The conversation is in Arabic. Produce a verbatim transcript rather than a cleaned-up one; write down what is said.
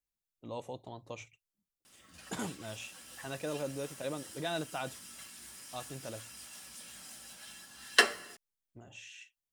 اللي هو فوق ال تمنتاشر. ماشي، احنا كده لغايه دلوقتي تقريبا رجعنا للتعادل. اه اتنين تلاتة. ماشي.